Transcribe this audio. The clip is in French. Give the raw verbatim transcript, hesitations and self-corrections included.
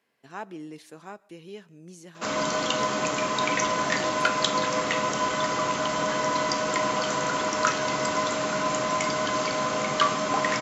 Il les fera périr misérablement.